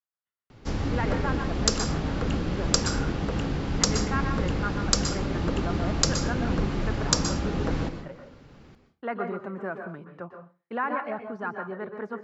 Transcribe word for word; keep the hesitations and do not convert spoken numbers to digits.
La distanza presa nel carcere di massima sicurezza di Budapest l'hanno separato sul duemilaventitré. Leggo direttamente dal fumetto. Ilaria è accusata di aver preso